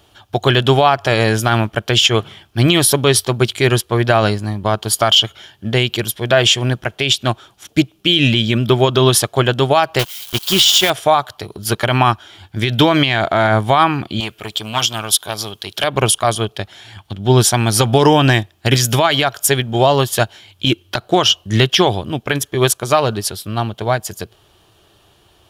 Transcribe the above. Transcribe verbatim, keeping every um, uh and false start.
поколядувати. Знаємо про те, що мені особисто батьки розповідали, і знаю багато старших людей, які розповідають, що вони практично в підпіллі їм доводилося колядувати. Які ще факти, от, зокрема, відомі е, вам, і про які можна розказувати, і треба розказувати, от були саме заборони Різдва, як це відбувалося, і також для чого? Ну, в принципі, ви сказали, десь основна мотивація – це